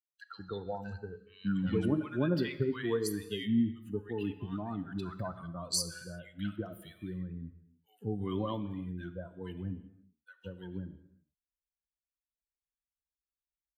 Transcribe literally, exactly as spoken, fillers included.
to go along with it. Mm-hmm. But one, one of the takeaways that you, before we came on, you were talking about was that you got the feeling overwhelmingly that we're winning, that we're winning.